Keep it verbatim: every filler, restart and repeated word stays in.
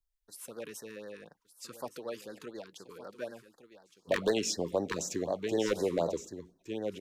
per sapere se, se ho fatto qualche altro viaggio poi, va bene? Va benissimo, fantastico. Tienimi aggiornato.